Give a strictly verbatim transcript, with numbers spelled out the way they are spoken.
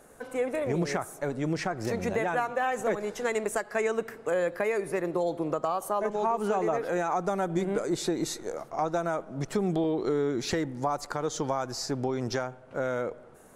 diyebilir miyiz? Yumuşak, evet yumuşak zeminler. Çünkü depremde yani, her zaman evet. için hani mesela kayalık, e, kaya üzerinde olduğunda daha sağlam evet, olduğu havzalar, yani Adana büyük Hı. işte, işte Adana bütün bu e, şey Karasu Vadisi boyunca e,